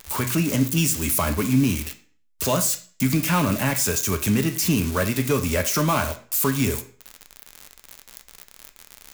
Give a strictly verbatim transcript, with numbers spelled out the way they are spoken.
quickly and easily find what you need. Plus, you can count on access to a committed team ready to go the extra mile for you.